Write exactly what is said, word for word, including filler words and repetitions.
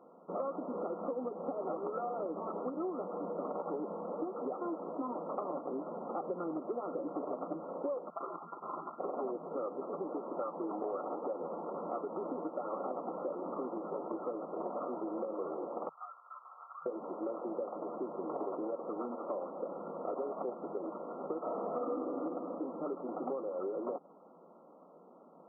Oh, this is so cool and clever. We all love to start school. Just yeah. How smart are we at the moment without getting too clever? Well, it's, uh, this isn't just about being more academic, uh, but this is about, as you say, improving concentration, improving memory, making better decisions, being able to read faster, uh, those sorts of things. So, intelligence in one area, and